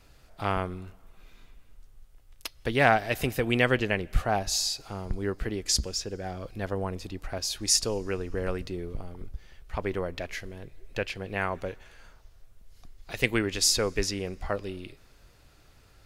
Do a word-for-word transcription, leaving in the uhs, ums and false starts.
Um, but yeah, I think that we never did any press. Um, we were pretty explicit about never wanting to do press. We still really rarely do, um, probably to our detriment, detriment now, but I think we were just so busy, and partly